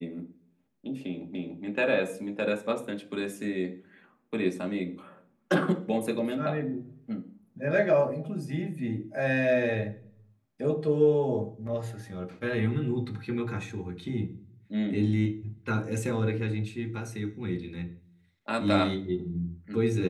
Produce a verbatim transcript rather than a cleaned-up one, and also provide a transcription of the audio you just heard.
E, enfim, me, me interessa, me interessa bastante por esse, por isso, amigo. Bom você comentar. Amigo, Hum, é legal. Inclusive, é, eu tô. Nossa senhora, pera aí um minuto, porque o meu cachorro aqui, hum. ele tá. Essa é a hora que a gente passeia com ele, né? Ah, tá. E, Hum. pois é.